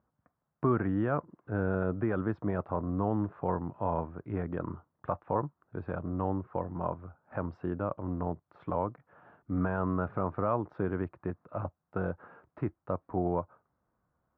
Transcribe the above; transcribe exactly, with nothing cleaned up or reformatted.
börja eh, delvis med att ha någon form av egen plattform. Det vill säga någon form av hemsida av något slag. Men framförallt så är det viktigt att eh, titta på